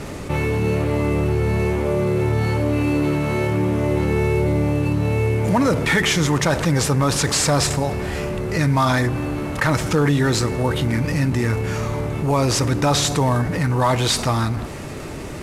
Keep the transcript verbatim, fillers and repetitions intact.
One of the pictures which I think is the most successful in my kind of thirty years of working in India was of a dust storm in Rajasthan